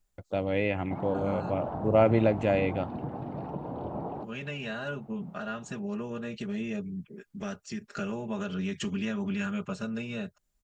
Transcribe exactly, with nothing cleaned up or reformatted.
लगता भाई हमको ब- बुरा भी लग जाएगा। वही नहीं यार, वो आराम से बोलो उन्हें कि भाई अब बातचीत करो, मगर ये चुगलियां वुगलियां हमें पसंद नहीं है।